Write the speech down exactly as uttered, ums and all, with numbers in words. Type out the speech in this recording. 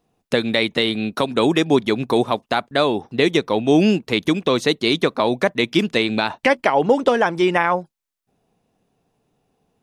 Từng này tiền không đủ để mua dụng cụ học tập đâu. Nếu như cậu muốn thì chúng tôi sẽ chỉ cho cậu cách để kiếm tiền mà. Các cậu muốn tôi làm gì nào?